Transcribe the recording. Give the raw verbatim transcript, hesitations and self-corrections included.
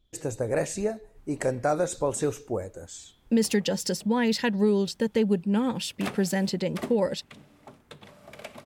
de Grècia i cantades pels seus poetes. Mister Justice White had ruled that they would not be presented in court.